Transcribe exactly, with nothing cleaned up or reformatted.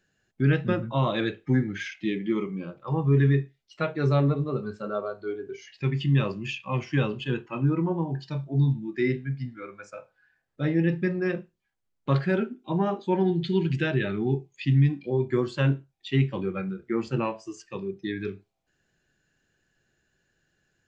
Hı Yönetmen hı. aa evet buymuş diye biliyorum yani. Ama böyle bir kitap yazarlarında da mesela bende öyledir. Şu kitabı kim yazmış? Aa şu yazmış. Evet tanıyorum ama o kitap onun mu değil mi bilmiyorum mesela. Ben yönetmenine bakarım ama sonra unutulur gider yani. O filmin o görsel şeyi kalıyor bende. Görsel hafızası kalıyor diyebilirim.